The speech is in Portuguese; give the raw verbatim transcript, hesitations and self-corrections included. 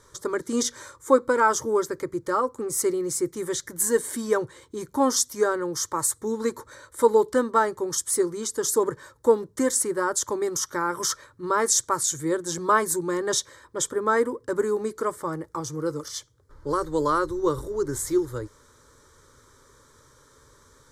Costa Martins foi para as ruas da capital conhecer iniciativas que desafiam e congestionam o espaço público. Falou também com especialistas sobre como ter cidades com menos carros, mais espaços verdes, mais humanas, mas primeiro abriu o microfone aos moradores. Lado a lado, a Rua da Silva